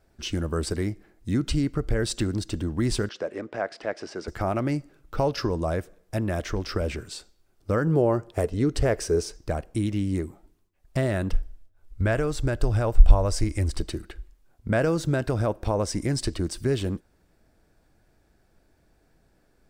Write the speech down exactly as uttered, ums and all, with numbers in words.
University, U T prepares students to do research that impacts Texas's economy, cultural life, and natural treasures. Learn more at u texas dot e d u. And Meadows Mental Health Policy Institute. Meadows Mental Health Policy Institute's vision